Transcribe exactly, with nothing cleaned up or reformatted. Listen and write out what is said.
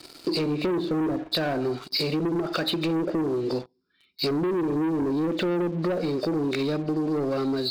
eriko ensonda ttaano eri mu makkati g'enkulungo. Ennimi eno yeetooloddwa enkulungo eya bbululu ow'amazzi.